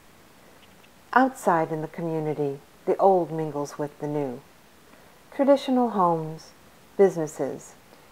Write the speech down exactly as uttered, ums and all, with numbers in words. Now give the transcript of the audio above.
Outside in the community, the old mingles with the new. Traditional homes, businesses,